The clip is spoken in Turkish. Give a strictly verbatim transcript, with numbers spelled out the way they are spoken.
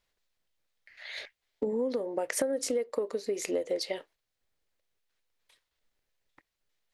Oğlum bak sana çilek kokusu izleteceğim.